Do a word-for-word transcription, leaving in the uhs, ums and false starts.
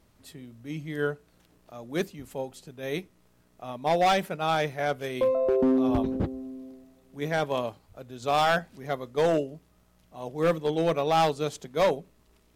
to be here uh, with you folks today. Uh, my wife and I have a um, we have a, a desire, we have a goal uh, wherever the Lord allows us to go.